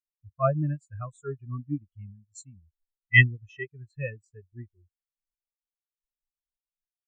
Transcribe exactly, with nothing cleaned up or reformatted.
In five minutes the house surgeon on duty came in to see me, and with a shake of his head said briefly,